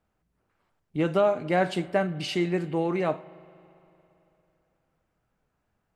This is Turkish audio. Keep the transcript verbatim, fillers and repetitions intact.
Ya da gerçekten bir şeyleri doğru yap